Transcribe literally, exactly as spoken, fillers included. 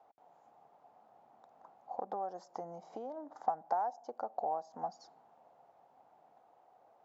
художественный фильм фантастика космос